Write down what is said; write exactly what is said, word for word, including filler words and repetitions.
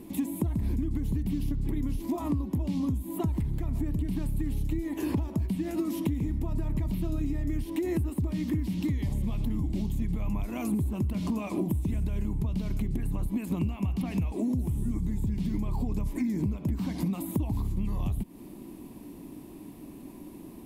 Тесак, любишь детишек, примешь ванну полную сак. Конфетки для стишки от дедушки и подарков целые мешки за свои грешки. Смотрю, у тебя маразм, Санта-Клаус. Я дарю подарки безвозмездно, намотай на ус. Любитель дымоходов и напихать в носок. Но